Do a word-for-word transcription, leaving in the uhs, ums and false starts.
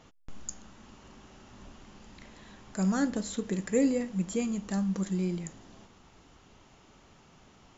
команда супер крылья где они там бурлили